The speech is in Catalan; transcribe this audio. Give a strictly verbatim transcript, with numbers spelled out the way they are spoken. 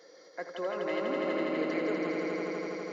Actualment, la biblioteca